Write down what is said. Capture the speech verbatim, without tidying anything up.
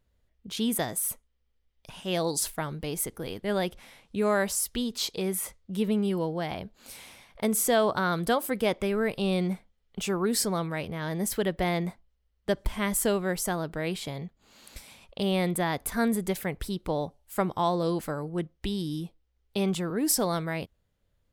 Jesus hails from, basically. They're like, your speech is giving you away. And so um, don't forget, they were in Jerusalem right now, and this would have been the Passover celebration. And uh, tons of different people from all over would be in Jerusalem, right?